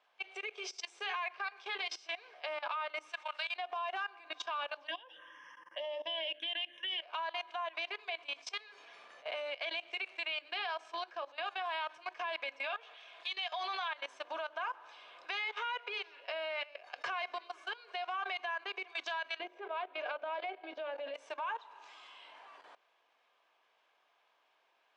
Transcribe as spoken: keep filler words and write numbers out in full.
Elektrik işçisi Erkan Keleş'in e, ailesi burada yine bayram günü çağrılıyor e, ve gerekli aletler verilmediği için e, elektrik direğinde asılı kalıyor ve hayatını kaybediyor. Yine onun ailesi burada ve her bir e, kaybımızın devam eden de bir mücadelesi var, bir adalet mücadelesi var.